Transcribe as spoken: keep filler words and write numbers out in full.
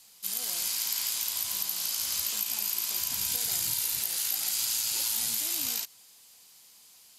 Sometimes you say come sit on it to tear it off. And then